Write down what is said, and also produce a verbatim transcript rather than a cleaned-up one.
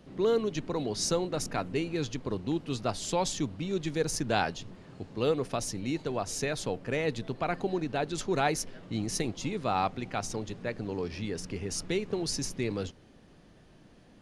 Plano de promoção das cadeias de produtos da sociobiodiversidade. O plano facilita o acesso ao crédito para comunidades rurais e incentiva a aplicação de tecnologias que respeitam os sistemas